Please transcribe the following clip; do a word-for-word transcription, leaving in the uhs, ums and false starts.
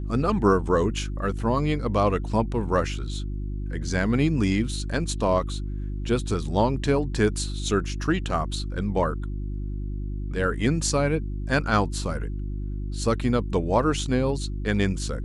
A number of roach are thronging about a clump of rushes, examining leaves and stalks, just as long-tailed tits search treetops and bark. They are inside it and outside it, sucking up the water snails and insects.